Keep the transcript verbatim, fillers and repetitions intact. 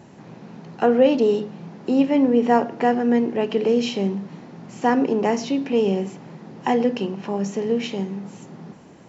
Already, even without government regulation, some industry players are looking for solutions.